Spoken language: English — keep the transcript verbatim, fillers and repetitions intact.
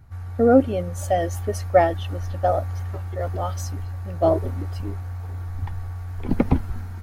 Herodian says this grudge was developed after a lawsuit involving the two.